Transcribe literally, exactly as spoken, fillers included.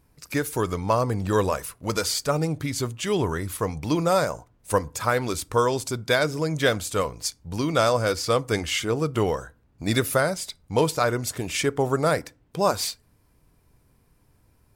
Gift for the mom in your life with a stunning piece of jewelry from Blue Nile. From timeless pearls to dazzling gemstones, Blue Nile has something she'll adore. Need it fast? Most items can ship overnight. Plus,